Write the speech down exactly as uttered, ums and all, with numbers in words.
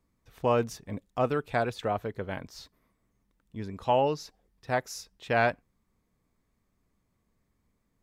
floods, and other catastrophic events using calls, texts, chat,